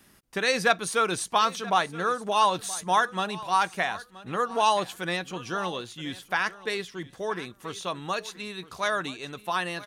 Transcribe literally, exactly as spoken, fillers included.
Today's episode is sponsored by NerdWallet's Smart Money Podcast. NerdWallet's financial journalists use fact-based reporting for some much-needed clarity in the finance